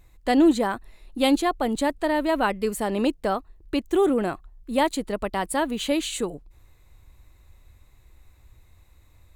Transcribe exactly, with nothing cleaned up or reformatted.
तनुजा यांच्या पंचाहत्तराव्या वाढदिवसानिमित्त पितृऋण या चित्रपटाचा विशेष शो